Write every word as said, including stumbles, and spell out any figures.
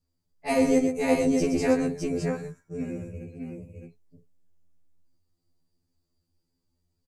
แอร์เย็นแอร์เย็นจริงใช่ไหมจริงใช่ไหมอืม